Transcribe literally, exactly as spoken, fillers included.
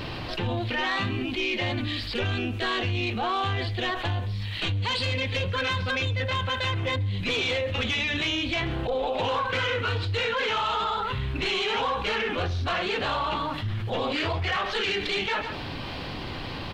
Små framtiden struntar i var straffats. Här ser ni flickorna som inte tappat takten. Vi är på jul igen och åker buss du och jag. Vi åker buss varje dag och vi åker absolut lika.